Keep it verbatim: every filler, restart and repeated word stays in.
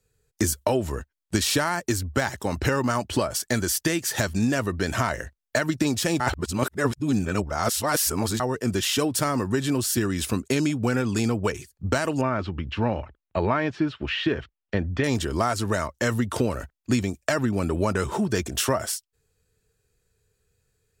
is over. The Chi is back on Paramount Plus, and the stakes have never been higher. Everything changed in the Showtime original series from Emmy winner Lena Waithe. Battle lines will be drawn, alliances will shift, and danger lies around every corner, leaving everyone to wonder who they can trust.